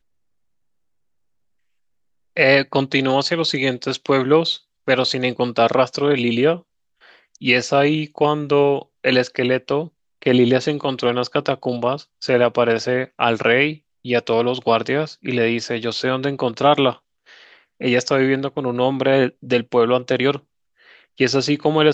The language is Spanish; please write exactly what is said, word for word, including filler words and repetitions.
Eh, continúa hacia los siguientes pueblos, pero sin encontrar rastro de Lilia. Y es ahí cuando el esqueleto que Lilia se encontró en las catacumbas se le aparece al rey y a todos los guardias y le dice, yo sé dónde encontrarla. Ella está viviendo con un hombre del pueblo anterior. Y es así como el